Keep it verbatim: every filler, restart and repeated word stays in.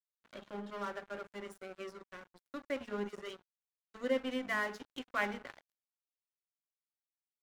é controlada para oferecer resultados superiores em durabilidade e qualidade.